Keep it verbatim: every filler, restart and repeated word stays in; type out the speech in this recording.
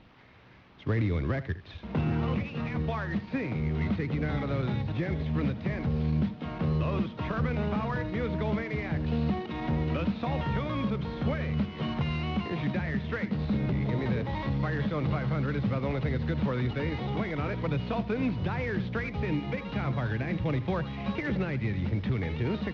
It's radio and records. F R C, we take you down to those gents from the tents. Those turban-powered musical maniacs. The salt tunes of swing. Here's your Dire Straits. You give me the Firestone five hundred. It's about the only thing it's good for these days. Swinging on it with the Sultans, Dire Straits, in Big Tom Parker, nine twenty-four. Here's an idea that you can tune into.